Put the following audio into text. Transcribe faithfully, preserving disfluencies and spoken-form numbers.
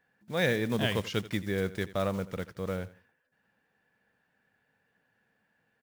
No je jednoducho všetky tie, tie parametre, ktoré